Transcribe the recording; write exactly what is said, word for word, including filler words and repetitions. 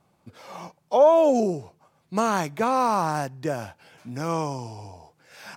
Oh, my God, no.